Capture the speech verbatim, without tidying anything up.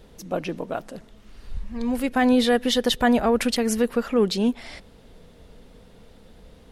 jest bardziej bogate. Mówi Pani, że pisze też Pani o uczuciach zwykłych ludzi.